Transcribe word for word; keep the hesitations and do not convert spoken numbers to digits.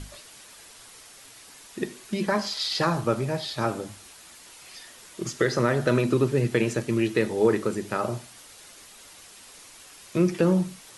Me rachava, me rachava. Os personagens também tudo foi referência a filme de terror e coisa e tal. Então,